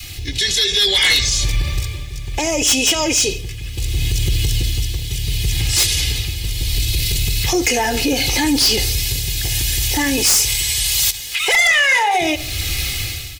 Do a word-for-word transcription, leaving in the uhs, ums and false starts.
You think say you wise? Eh, she sure she. Okay, I'm here. Thank you. Thanks. Hey!